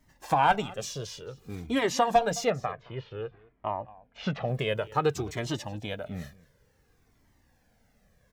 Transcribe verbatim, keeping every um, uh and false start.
法理的事实，嗯，因为双方的宪法其实啊是重叠的，它的主权是重叠的，嗯。